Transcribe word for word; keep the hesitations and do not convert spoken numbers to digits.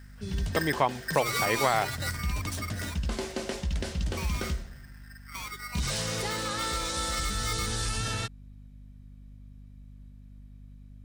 ก็มีความโปร่งใสกว่า